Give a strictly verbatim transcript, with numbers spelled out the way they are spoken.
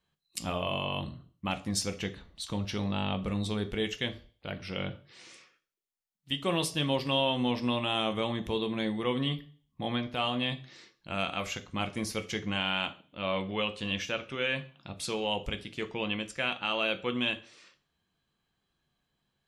uh, Martin Svrček skončil na bronzovej priečke, takže výkonnostne možno, možno na veľmi podobnej úrovni momentálne, uh, avšak Martin Svrček na uh, Vuelte neštartuje, absolvoval preteky okolo Nemecka, ale poďme